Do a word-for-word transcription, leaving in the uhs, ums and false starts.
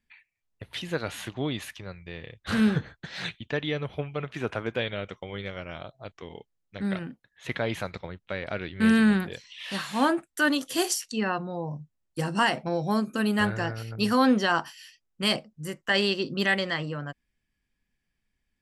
ピザがすごい好きなんで、うん、イタリアの本場のピザ食べたいなとか思いながら、あと、なんか、うん、世界遺産とかもいっぱいあるイメージなうん。いんで。や、本当に景色はもう、やばい。もう本当にうなんか、日ーん。本じゃ、ね、絶対見られないような